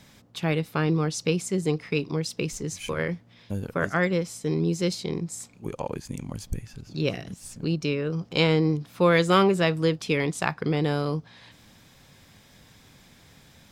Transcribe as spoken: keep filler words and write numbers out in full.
try to find more spaces and create more spaces for for artists and musicians. We always need more spaces. Yes, we do. And for as long as I've lived here in Sacramento,